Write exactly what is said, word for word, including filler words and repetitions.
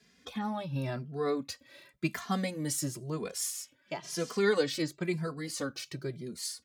Callahan wrote Becoming Missus Lewis. Yes. So clearly she's putting her research to good use.